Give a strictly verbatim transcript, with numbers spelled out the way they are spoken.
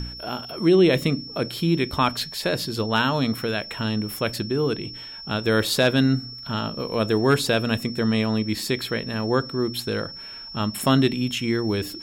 Uh, really, I think a key to clock success is allowing for that kind of flexibility. Uh, there are seven, uh, or there were seven, I think there may only be six right now, work groups that are um, funded each year with